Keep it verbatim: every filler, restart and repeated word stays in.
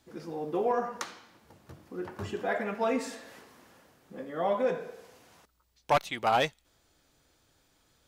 This little door, put it, push it back into place, and you're all good. Brought to you by